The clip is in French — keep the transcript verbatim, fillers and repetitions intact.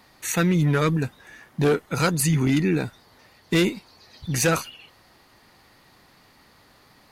famille noble de Radziwiłł et Czartoryski.